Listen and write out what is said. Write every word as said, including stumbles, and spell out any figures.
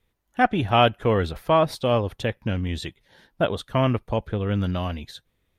Happy hardcore is a fast style of techno music that was kind of popular in the nineties.